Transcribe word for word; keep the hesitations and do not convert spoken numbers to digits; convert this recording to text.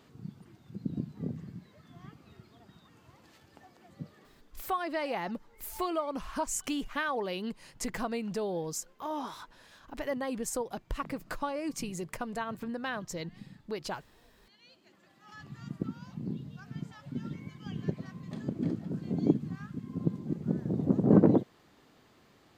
five a m, full-on husky howling to come indoors. Oh, I bet the neighbours thought a pack of coyotes had come down from the mountain, which I...